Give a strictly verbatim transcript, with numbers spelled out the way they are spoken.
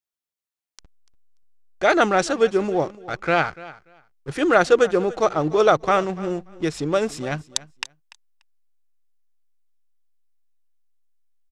Ghana Mmarahyɛbadwam wɔ Accra. Efi Mmarahyɛbadwam kɔ Angola kwan no ho yɛ sima nsia.